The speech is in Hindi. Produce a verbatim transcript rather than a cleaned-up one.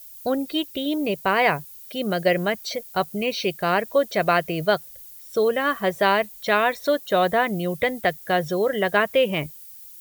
उनकी टीम ने पाया, कि मगरमच्छ अपने शिकार को चबाते वक्त, सोलह हजार चार सौ चौदह न्यूटन तक का ज़ोर लगाते हैं.